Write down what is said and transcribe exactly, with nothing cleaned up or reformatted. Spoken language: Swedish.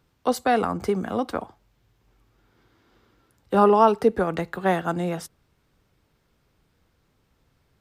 och spelar en timme eller två. Jag håller alltid på att dekorera nya